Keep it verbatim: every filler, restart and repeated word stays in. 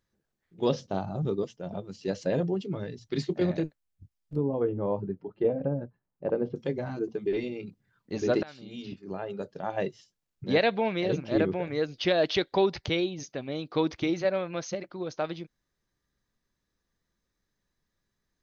Gostava, gostava. C S I era bom demais. Por isso que eu É, perguntei do Law and Order, porque era, era nessa pegada também. Um exatamente. detetive lá indo atrás, E né? era bom Era mesmo, era incrível, bom cara. mesmo. Tinha, tinha Cold Case também. Cold Case era uma série que eu gostava de